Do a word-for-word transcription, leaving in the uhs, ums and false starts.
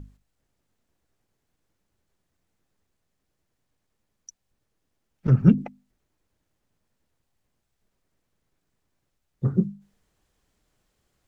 Mhm. Mhm.